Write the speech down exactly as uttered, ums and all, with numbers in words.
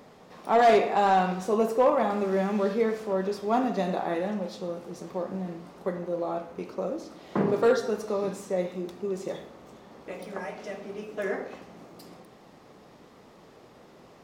All right, um, so let's go around the room. We're here for just one agenda item, which is important and according to the law to be closed. But first, let's go and say who, who is here. Becky Wright, Deputy Clerk.